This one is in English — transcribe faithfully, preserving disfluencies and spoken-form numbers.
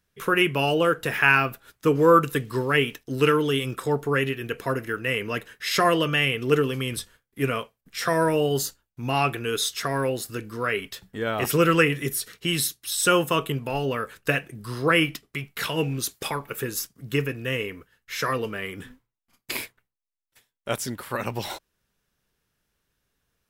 pretty baller to have the word the Great literally incorporated into part of your name. Like Charlemagne literally means, you know, Charles Magnus, Charles the Great. Yeah. It's literally, it's he's so fucking baller that Great becomes part of his given name, Charlemagne. That's incredible.